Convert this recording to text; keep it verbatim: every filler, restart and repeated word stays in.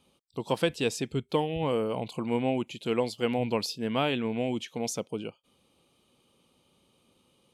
Donc en fait, il y a assez peu de temps euh, entre le moment où tu te lances vraiment dans le cinéma et le moment où tu commences à produire.